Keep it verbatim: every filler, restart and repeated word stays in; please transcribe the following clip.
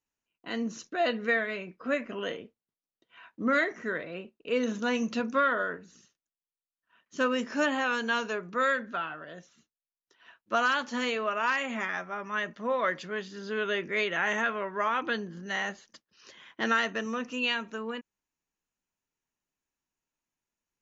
and spread very quickly. Mercury is linked to birds, so we could have another bird virus. But I'll tell you what I have on my porch, which is really great. I have a robin's nest, and I've been looking out the window